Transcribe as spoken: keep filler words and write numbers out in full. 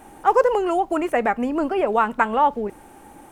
เอาก็ถ้ามึงรู้ว่ากูนิสัยแบบนี้มึงก็อย่าวางตังค์ล่อกู